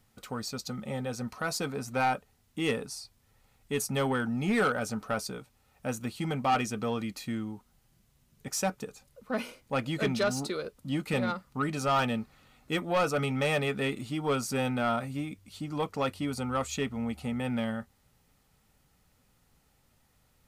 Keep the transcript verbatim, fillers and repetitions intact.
system, and as impressive as that is, it's nowhere near as impressive as the human body's ability to accept it. Right. Like you can adjust to it. You can yeah. redesign, and it was. I mean, man, it, they, he was in. Uh, he he looked like he was in rough shape when we came in there.